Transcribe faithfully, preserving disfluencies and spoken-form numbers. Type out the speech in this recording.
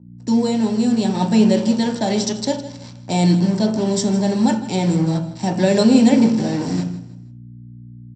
To N होंगे और यहाँ पे इधर की तरफ सारे स्ट्रक्चर एन, उनका क्रोमोसोम का नंबर एन होगा। हैप्लॉइड होंगे, इधर डिप्लॉइड होंगे।